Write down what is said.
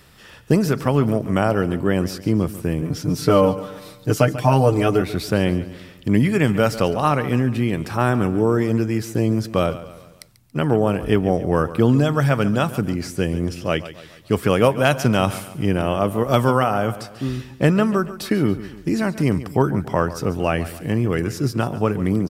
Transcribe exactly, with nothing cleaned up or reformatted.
Things that probably won't matter in the grand scheme of things. And so it's like Paul and the others are saying, you know, you can invest a lot of energy and time and worry into these things, but number one, it won't work. You'll never have enough of these things. Like, you'll feel like, oh, that's enough. You know, I've, I've arrived. Mm. And number two, these aren't the important parts of life anyway. This is not what it means